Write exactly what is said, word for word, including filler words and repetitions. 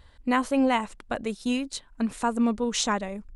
nothing left but the huge, unfathomable shadow.